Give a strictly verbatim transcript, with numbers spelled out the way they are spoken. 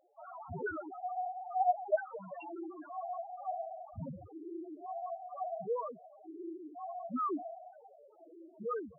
One, two, three.